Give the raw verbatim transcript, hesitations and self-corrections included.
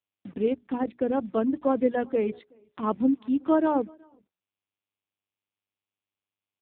Brake काज करब बंद कऽ देलक अछि। आब हम की करब?